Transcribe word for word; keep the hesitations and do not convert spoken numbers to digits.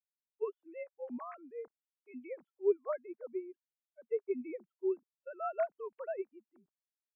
उसने ओमान ਦੇ Indian school ਵਾਡੀ ਕਬੀਰ ਅਤੇ ਇੰਡੀਅਨ ਸਕੂਲ ਸਲਾਲਾ ਤੋਂ ਪੜ੍ਹਾਈ ਕੀਤੀ।